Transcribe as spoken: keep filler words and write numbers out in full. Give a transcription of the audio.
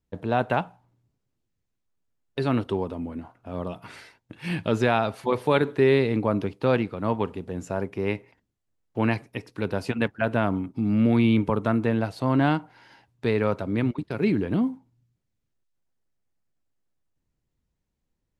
de Plata. Eso no estuvo tan bueno, la verdad. O sea, fue fuerte en cuanto histórico, ¿no? Porque pensar que fue una ex- explotación de plata muy importante en la zona, pero también muy terrible, ¿no?